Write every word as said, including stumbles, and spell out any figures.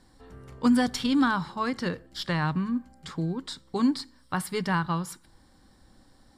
Unser Thema heute: Sterben, Tod und was wir daraus